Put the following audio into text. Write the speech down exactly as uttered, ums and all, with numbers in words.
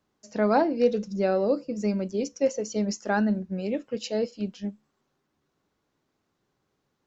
Острова верят в диалог и взаимодействие со всеми странами в мире, включая Фиджи.